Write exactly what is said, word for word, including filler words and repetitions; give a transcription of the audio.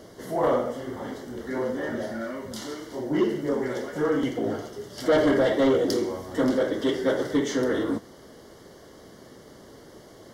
four of them, two high school field games. A week ago, we had like thirty people. Got here that day and they come got the got the picture and.